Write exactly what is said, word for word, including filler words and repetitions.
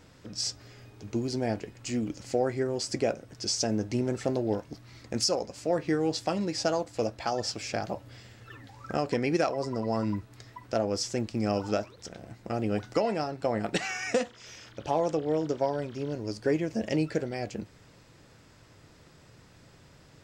The Booze Magic drew the four heroes together to send the demon from the world, and so the four heroes finally set out for the Palace of Shadow. Okay, maybe that wasn't the one that I was thinking of. That uh, well, anyway, going on, going on. The power of the world-devouring demon was greater than any could imagine.